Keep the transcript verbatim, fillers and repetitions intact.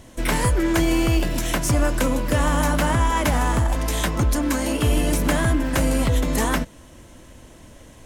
Все вокруг говорят, будто мы избраны.